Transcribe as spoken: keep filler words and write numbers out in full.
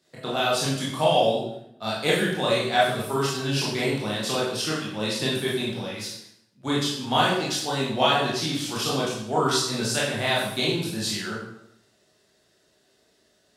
It allows him to call uh, every play after the first initial game plan, so like the scripted plays, ten to fifteen plays, which might explain why the Chiefs were so much worse in the second half of games this year.